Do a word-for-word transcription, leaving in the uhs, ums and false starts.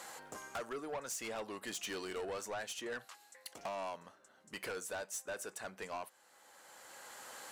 I really want to see how Lucas Giolito was last year, um, because that's that's a tempting offer.